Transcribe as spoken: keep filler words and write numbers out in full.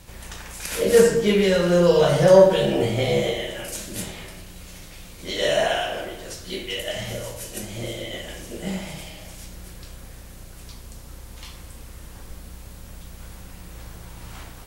And just give you a little helping hand. Yeah, let me just give you a helping hand.